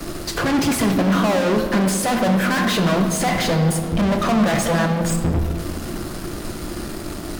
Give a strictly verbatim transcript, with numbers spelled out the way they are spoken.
twenty-seven whole and seven fractional sections in the Congress lands.